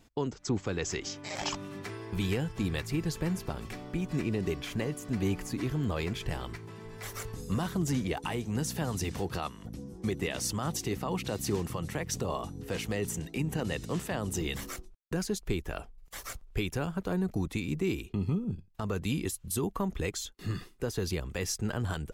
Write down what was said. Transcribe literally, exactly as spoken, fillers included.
und zuverlässig. Wir, die Mercedes-Benz Bank, bieten Ihnen den schnellsten Weg zu Ihrem neuen Stern. Machen Sie Ihr eigenes Fernsehprogramm. Mit der Smart T V-Station von Trackstore verschmelzen Internet und Fernsehen. Das ist Peter. Peter hat eine gute Idee, mhm. aber die ist so komplex, dass er sie am besten anhand